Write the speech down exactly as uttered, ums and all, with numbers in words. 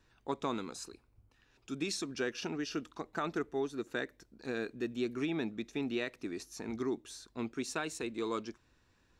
autonomously. To this objection, we should co counterpose the fact uh, that the agreement between the activists and groups on precise ideological